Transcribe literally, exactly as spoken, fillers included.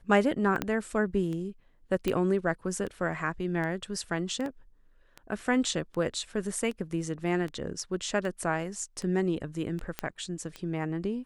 Might it not therefore be that the only requisite for a happy marriage was friendship? A friendship which, for the sake of these advantages, would shut its eyes to many of the imperfections of humanity?